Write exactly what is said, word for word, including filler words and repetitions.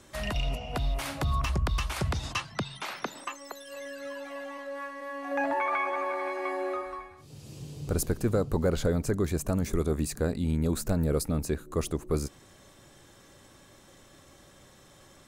Perspektywa pogarszającego się stanu środowiska i nieustannie rosnących kosztów pozycji